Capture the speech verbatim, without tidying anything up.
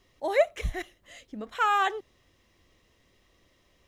โอ๊ยหิมพานต์